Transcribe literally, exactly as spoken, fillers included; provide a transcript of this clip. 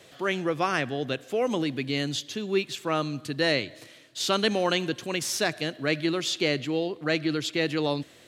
Spring Revival that formally begins two weeks from today. Sunday morning, the twenty-second, regular schedule, regular schedule on